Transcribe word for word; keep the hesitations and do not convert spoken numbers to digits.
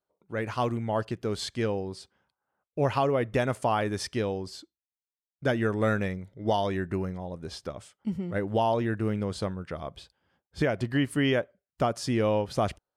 right? How to market those skills, or how to identify the skills that you're learning while you're doing all of this stuff, mm-hmm. right? While you're doing those summer jobs. So yeah, degree free at .co slash